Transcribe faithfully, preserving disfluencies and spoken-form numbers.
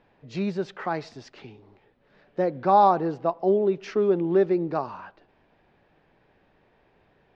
Jesus Christ is King. That God is the only true and living God.